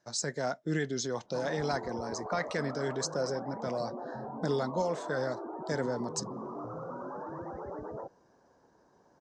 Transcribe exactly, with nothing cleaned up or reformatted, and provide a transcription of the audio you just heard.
sekä yritysjohtaja, eläkeläisiä. Kaikkia niitä yhdistää se, että ne pelaa mielellään golfia ja terveemmät sitten